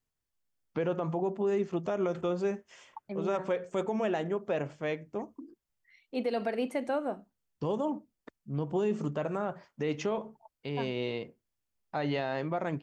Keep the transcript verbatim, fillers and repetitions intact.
pero tampoco pude disfrutarlo. Entonces, Ay, o sea, fue, fue como el año perfecto. ¿Y te lo perdiste todo? Todo, no pude disfrutar nada. De hecho, Ah, eh, allá en Barranquilla,